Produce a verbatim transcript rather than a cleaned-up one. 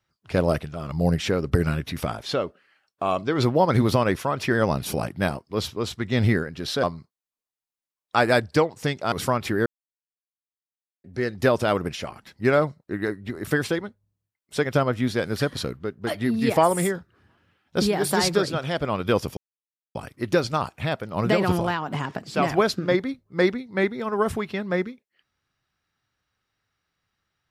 Cadillac and Donna Morning Show, the Bear ninety-two point five. So um, there was a woman who was on a Frontier Airlines flight. Now, let's let's begin here and just say, um, I, I don't think I was Frontier Airlines. Been Delta, I would have been shocked. You know, fair statement? Second time I've used that in this episode. But but do, uh, yes. do you follow me here? That's, yes, this this does not happen on a Delta flight. It does not happen on a they Delta flight. They don't allow it to happen. Southwest, no. maybe, maybe, maybe on a rough weekend, maybe.